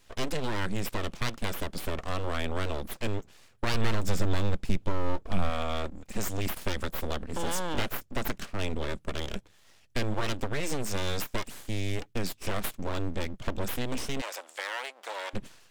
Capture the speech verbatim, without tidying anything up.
interviewer, he's done a podcast episode on Ryan Reynolds, and Ryan Reynolds is among the people, uh, his least favorite celebrities. Mm. That's, that's a kind way of putting it. And one of the reasons is that he is just one big publicity machine. He has a very good